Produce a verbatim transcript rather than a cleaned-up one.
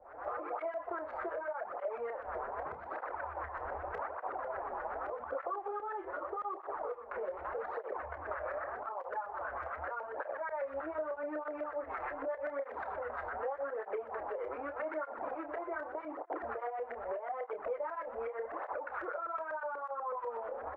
Get out of here.